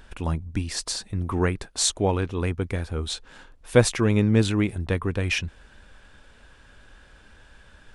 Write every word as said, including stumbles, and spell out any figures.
like beasts in great, squalid labor ghettos, festering in misery and degradation.